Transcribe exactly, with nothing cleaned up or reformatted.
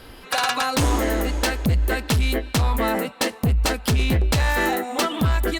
Tá valor, eita, eita aqui, toma, eita, eita aqui, é uma máquina